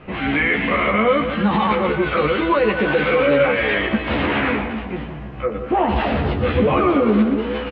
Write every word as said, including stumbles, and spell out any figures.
No, gordito, tú eres el del problema.